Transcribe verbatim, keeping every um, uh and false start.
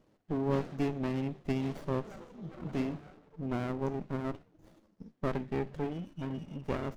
Two of the main themes of the novel are purgatory and gas